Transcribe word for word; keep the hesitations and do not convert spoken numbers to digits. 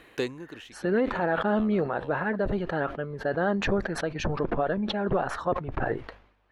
തെങ്ങ് കൃഷി. صدای ترقه هم می اومد و هر دفعه که ترقه می‌زدن چرت سگشون رو پاره می‌کرد و از خواب می‌پرید.